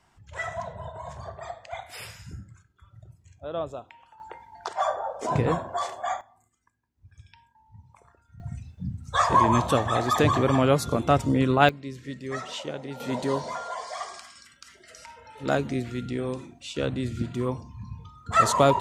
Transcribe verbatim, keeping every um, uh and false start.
Ayo dong, Sa. Oke. Okay. Jadi nature. I just thank you very much. Just contact me. Like this video. Share this video. Like this video. Share this video. Subscribe.